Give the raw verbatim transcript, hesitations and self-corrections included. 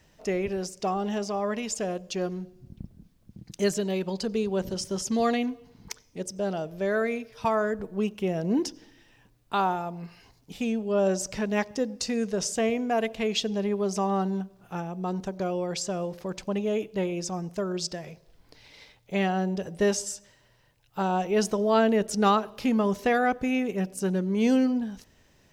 Date, as Don has already said, Jim isn't able to be with us this morning. It's been a very hard weekend. Um, he was connected to the same medication that he was on a month ago or so for twenty-eight days on Thursday. And this uh, is the one, it's not chemotherapy, it's an immune